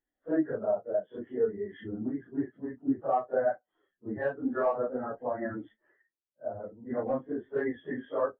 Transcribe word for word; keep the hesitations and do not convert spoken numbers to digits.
think about that security issue. And we, we, we, we thought that. We had them drawn up in our plans. Uh, you know, once this phase two start,